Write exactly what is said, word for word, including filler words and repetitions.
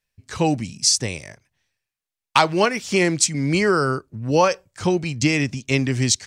Kobe stan. I wanted him to mirror what Kobe did at the end of his